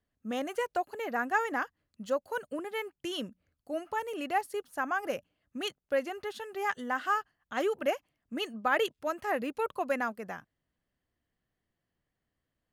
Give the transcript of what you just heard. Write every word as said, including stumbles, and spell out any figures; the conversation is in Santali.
ᱢᱚᱱᱮᱡᱟᱨ ᱛᱚᱠᱷᱚᱱᱮ ᱨᱟᱸᱜᱟᱣ ᱮᱱᱟ ᱡᱚᱠᱷᱚᱱ ᱩᱱᱤᱨᱮᱱ ᱴᱤᱢ ᱠᱳᱢᱯᱟᱱᱤ ᱞᱤᱰᱟᱨᱥᱤᱯ ᱥᱟᱢᱟᱝ ᱨᱮ ᱢᱤᱫ ᱯᱨᱮᱡᱮᱱᱴᱮᱥᱚᱱ ᱨᱮᱭᱟᱜ ᱞᱟᱦᱟ ᱟᱹᱭᱩᱵ ᱨᱮ ᱢᱤᱫ ᱵᱟᱹᱲᱤᱡ ᱯᱚᱱᱛᱷᱟ ᱨᱤᱯᱳᱨᱴ ᱠᱚ ᱵᱮᱱᱟᱣ ᱠᱮᱫᱟ ᱾